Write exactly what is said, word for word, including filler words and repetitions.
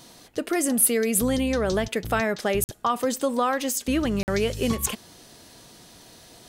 The Prism Series linear electric fireplace offers the largest viewing area in its category.